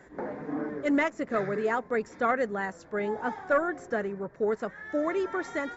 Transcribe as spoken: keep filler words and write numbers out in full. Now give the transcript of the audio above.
In Mexico, where the outbreak started last spring, a third study reports a forty percent